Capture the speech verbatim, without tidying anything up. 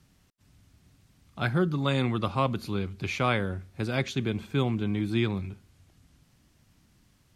I heard the land where the hobbits lived, the Shire, has actually been filmed in New Zealand.